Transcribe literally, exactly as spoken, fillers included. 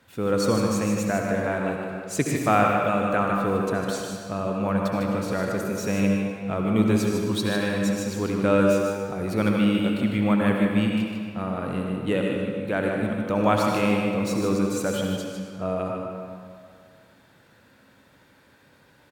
Feel that's on the same stat there. Had like sixty-five uh, down the field attempts, uh, more than twenty plus yards. That's insane. Uh, we knew this with Bruce Arians. This is what he does. Uh, he's gonna be a Q B one every week. Uh, and yeah, you got to you know, don't watch the game. Don't see those interceptions. Uh,